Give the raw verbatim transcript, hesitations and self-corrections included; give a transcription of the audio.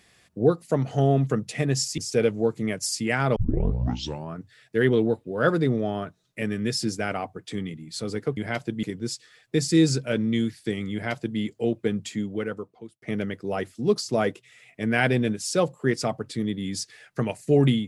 work from home from Tennessee instead of working at Seattle. On, they're able to work wherever they want. And then this is that opportunity. So I was like, okay, you have to be, okay, this, this is a new thing. You have to be open to whatever post-pandemic life looks like. And that in and itself creates opportunities from a forty